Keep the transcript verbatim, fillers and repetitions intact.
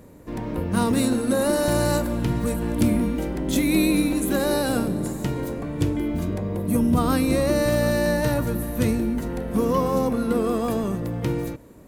I'm in love with you, Jesus. You're my everything.